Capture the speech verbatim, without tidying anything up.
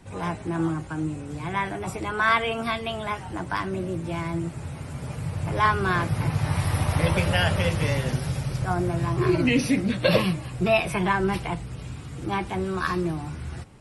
lahat ng mga pamilya. Lalo na sila Maring, Haning, lahat na family dyan. Salamat. Happy na, happy. Ikaw na lang. Hindi, salamat at ingatan mo ano.